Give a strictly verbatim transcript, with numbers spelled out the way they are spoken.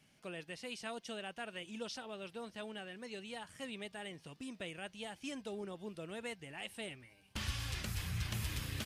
De seis a ocho de la tarde y los sábados de once a una del mediodía, Heavy Metal en Zopimpa y Ratia ciento uno punto nueve de la F M.